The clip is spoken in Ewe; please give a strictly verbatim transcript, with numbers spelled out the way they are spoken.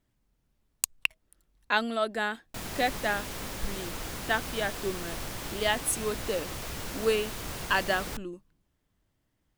Aŋlɔgã keta li tafia tome lia tiwo te woe aɖaklu.